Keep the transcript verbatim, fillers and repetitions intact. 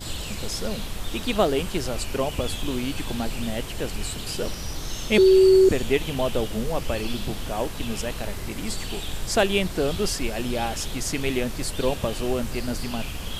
são equivalentes às trompas fluídico-magnéticas de sucção. Em perder de modo algum o aparelho bucal que nos é característico, salientando-se, aliás, que semelhantes trompas ou antenas de matéria